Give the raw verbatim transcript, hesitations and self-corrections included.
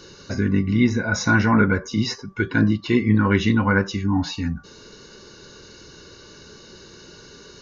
de l'église à Saint-Jean-le-Baptiste peut indiquer une origine relativement ancienne.